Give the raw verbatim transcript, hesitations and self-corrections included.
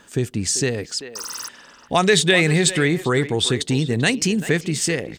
fifty-six. On this day in history, for April sixteenth, in nineteen fifty-six,